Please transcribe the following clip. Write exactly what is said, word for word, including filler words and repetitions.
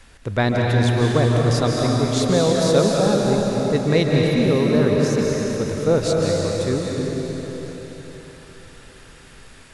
The bandages were wet with something which smelled so badly it made me feel very sick for the first day or two.